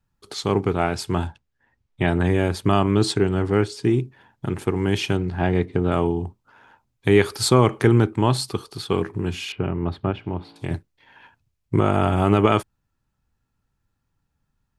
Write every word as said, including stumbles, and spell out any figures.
اختصار بتاع اسمها. يعني هي اسمها مصر University Information حاجة كده، أو هي اختصار كلمة ماست، اختصار مش ما اسمهاش ماست يعني. ما أنا بقى